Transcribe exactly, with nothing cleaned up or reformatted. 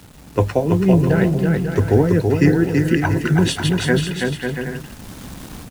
The following night, the boy appeared at the alchemist's tent.